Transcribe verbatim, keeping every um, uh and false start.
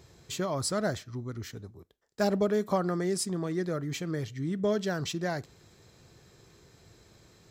چه آثارش روبرو شده بود. درباره کارنامه سینمایی داریوش مهرجویی با جمشید اک...